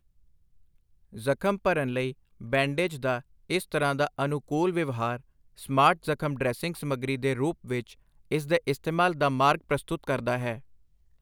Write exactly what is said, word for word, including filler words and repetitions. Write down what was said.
ਜ਼ਖ਼ਮ ਭਰਨ ਲਈ ਬੈਂਡੇਜ ਦਾ ਇਸ ਤਰ੍ਹਾਂ ਦਾ ਅਨੁਕੂਲ ਵਿਵਹਾਰ ਸਮਾਰਟ ਜ਼ਖ਼ਮ ਡ੍ਰੈਸਿੰਗ ਸਮੱਗਰੀ ਦੇ ਰੂਪ ਵਿੱਚ ਇਸ ਦੇ ਇਸਤੇਮਾਲ ਦਾ ਮਾਰਗ ਪ੍ਰਸਤੁਤ ਕਰਦਾ ਹੈ।